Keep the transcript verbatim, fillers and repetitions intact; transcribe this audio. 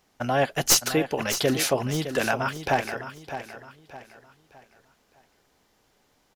Un air attitré pour la Californie de la marque Packard.